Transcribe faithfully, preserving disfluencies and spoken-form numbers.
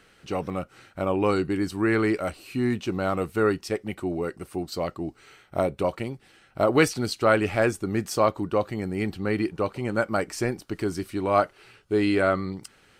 job and a, and a lube. It is really a huge amount of very technical work, the full cycle uh, docking. Uh, Western Australia has the mid-cycle docking and the intermediate docking, and that makes sense because if you like, the um,